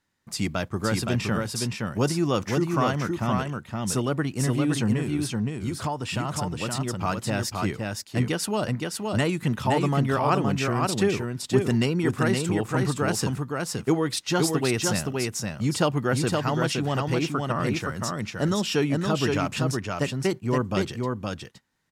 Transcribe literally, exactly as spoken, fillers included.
To you by Progressive, by Insurance. Progressive Insurance. Whether you love true, you crime, love true or crime or comedy, celebrity interviews, celebrity or, interviews news, or news, you call the shots call on the what's in your podcast queue. queue. And guess what? And guess what? Now you can call now them you on your auto insurance, auto insurance too, with the Name Your Price tool from Progressive. from Progressive. It works just it works the way it just sounds. The way it sounds. You tell Progressive you tell how much you want to pay for car insurance, and they'll show you coverage options that fit your budget.